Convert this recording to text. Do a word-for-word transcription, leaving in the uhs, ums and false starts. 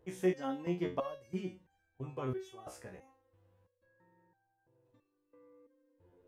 से जानने के बाद ही उन पर विश्वास करें।